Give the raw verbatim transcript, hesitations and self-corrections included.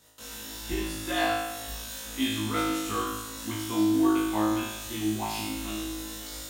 His staff is registered with the War Department in Washington.